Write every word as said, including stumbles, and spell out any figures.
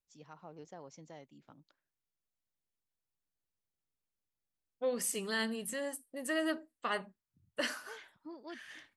己好好留在我现在的地方。不行啦，你这你这个是把我我